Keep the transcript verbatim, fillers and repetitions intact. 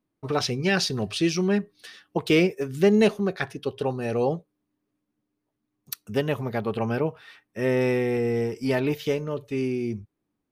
Plus εννιά, συνοψίζουμε. Οκ, okay, δεν έχουμε κάτι το τρομερό. Δεν έχουμε κάτι το τρομερό. Ε, η αλήθεια είναι ότι